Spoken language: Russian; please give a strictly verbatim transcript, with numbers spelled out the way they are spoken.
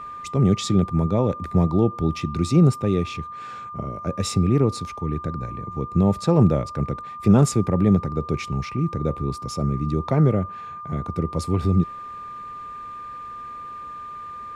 Что мне очень сильно помогало, помогло получить друзей настоящих, ассимилироваться в школе и так далее. Вот. Но в целом, да, скажем так, финансовые проблемы тогда точно ушли. Тогда появилась та самая видеокамера, которая позволила мне...